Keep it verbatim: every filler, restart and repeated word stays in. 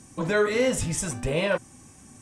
Oh, there is. He says, damn.